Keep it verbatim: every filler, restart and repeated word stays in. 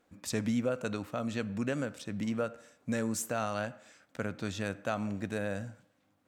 přebývat a doufám, že budeme přebývat neustále, protože tam, kde